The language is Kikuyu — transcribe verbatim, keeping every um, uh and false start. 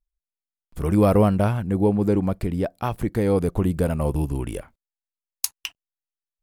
Bũrũri wa Rwanda nĩguo mũtheru makĩria Afrika yothe kũringana na ũthuthuria.